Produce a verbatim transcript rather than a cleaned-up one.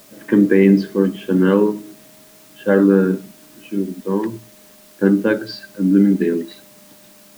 campaigns for Chanel, Charles Jourdan, Pentax and Bloomingdale's.